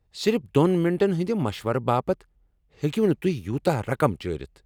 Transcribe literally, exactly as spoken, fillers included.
صرف دۄن منٹن ہٕنٛدِ مشورٕ باپت ہیٚکو نہٕ تُہۍ یوٗتاہ رقم چٲرِتھ ۔